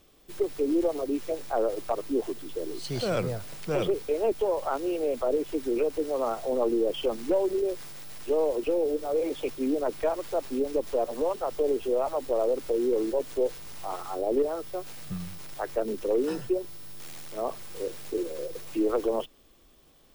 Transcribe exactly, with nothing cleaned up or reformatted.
que dieron origen al Partido Justicialista. Sí, claro, claro. Entonces, en esto a mí me parece que yo tengo una, una obligación doble. Yo yo una vez escribí una carta pidiendo perdón a todos los ciudadanos por haber pedido el voto a, a la Alianza, mm. acá en mi provincia, ¿no? Este, y reconocer